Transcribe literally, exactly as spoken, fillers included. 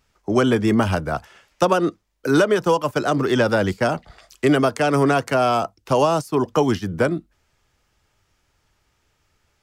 هو الذي مهد. طبعا لم يتوقف الأمر إلى ذلك، إنما كان هناك تواصل قوي جدا